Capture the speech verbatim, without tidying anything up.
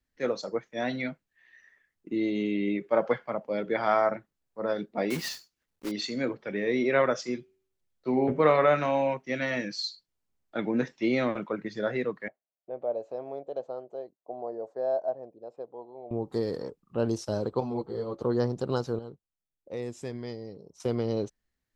lo saco este año, y para, pues, para poder viajar fuera del país. Y sí, me gustaría ir a Brasil. ¿Tú por ahora no tienes algún destino al cual quisieras ir o qué? Me parece muy interesante, como yo fui a Argentina hace poco, como que realizar como que otro viaje internacional, eh, se me, se me